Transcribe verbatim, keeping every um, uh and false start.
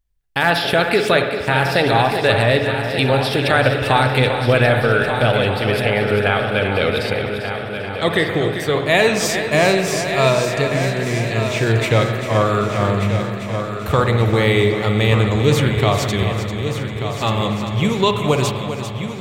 As Chuck is like passing off the head, he wants to try to pocket whatever fell into his hands without them noticing. Okay, cool. So as as uh, Deputy and Sheriff Chuck are um, carting away a man in a lizard costume, um, you look what is what is you.